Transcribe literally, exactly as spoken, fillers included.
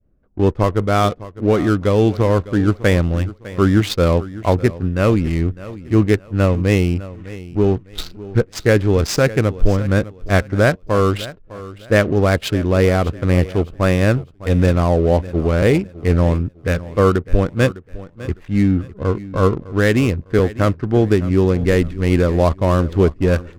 We'll talk about what your goals are for your family, for yourself. I'll get to know you. You'll get to know me. We'll schedule a second appointment after that first that will actually lay out a financial plan, and then I'll walk away. And on that third appointment, if you are, are ready and feel comfortable, then you'll engage me to lock arms with you